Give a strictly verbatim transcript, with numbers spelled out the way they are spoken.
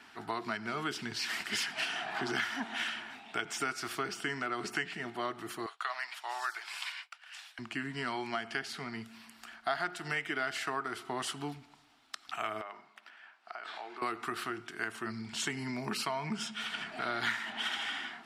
about my nervousness, because that's that's the first thing that I was thinking about before coming forward and, and giving you all my testimony. I had to make it as short as possible, uh, I, although I preferred Ephraim singing more songs. Uh,